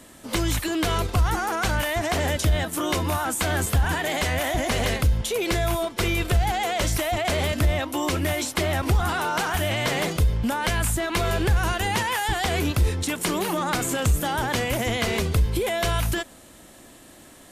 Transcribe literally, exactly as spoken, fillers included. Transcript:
Duci când apare, ce frumoasă stare, cine o privește, nebunește, moare. N-are asemănare, ce frumoasă stare, e atât